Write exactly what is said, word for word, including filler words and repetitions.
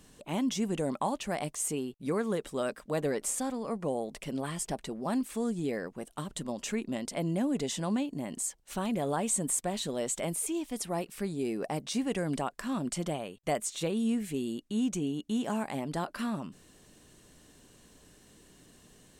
And Juvederm Ultra X C, your lip look, whether it's subtle or bold, can last up to one full year with optimal treatment and no additional maintenance. Find a licensed specialist and see if it's right for you at juvederm dot com today. That's J U V E D E R M dot com.